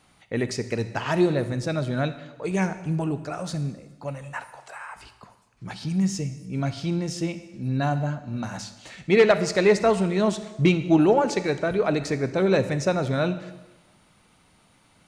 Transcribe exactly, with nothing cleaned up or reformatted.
El exsecretario de la Defensa Nacional, oiga, involucrados en, con el narcotráfico. Imagínese, imagínese nada más. Mire, la Fiscalía de Estados Unidos vinculó al secretario, al exsecretario de la Defensa Nacional